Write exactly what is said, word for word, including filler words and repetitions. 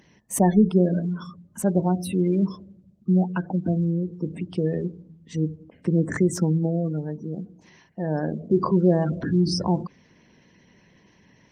Sa rigueur, sa droiture m'ont accompagnée depuis que j'ai pénétré son monde, on va dire, heu, découvert plus en